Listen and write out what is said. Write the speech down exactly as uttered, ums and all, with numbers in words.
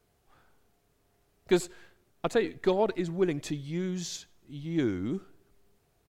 Because I'll tell you, God is willing to use you